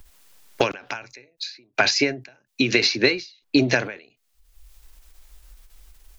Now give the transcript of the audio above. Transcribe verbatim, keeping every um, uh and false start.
Bonaparte s'impacienta i decideix intervenir.